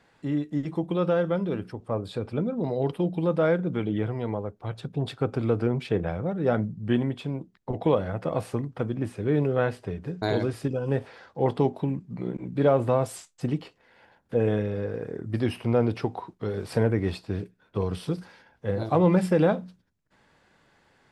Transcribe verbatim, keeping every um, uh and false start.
İ- İlkokula dair ben de öyle çok fazla şey hatırlamıyorum ama ortaokula dair de böyle yarım yamalak parça pinçik hatırladığım şeyler var. Yani benim için okul hayatı asıl tabii lise ve üniversiteydi. Evet. Dolayısıyla hani ortaokul e, biraz daha silik. Ee, bir de üstünden de çok e, sene de geçti doğrusu. Ee, Evet. ama mesela